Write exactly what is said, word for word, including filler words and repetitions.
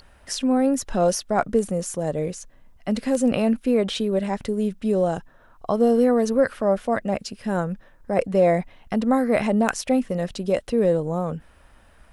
Next morning's post brought business letters, and Cousin Ann feared she would have to leave Beulah, although there was work for a fortnight to come, right there, and Margaret had not strength enough to get through it alone.